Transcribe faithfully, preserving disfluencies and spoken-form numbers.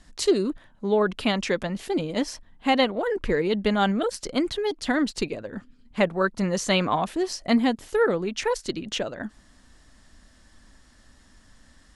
Two, Lord Cantrip and Phineas had at one period been on most intimate terms together, had worked in the same office, and had thoroughly trusted each other.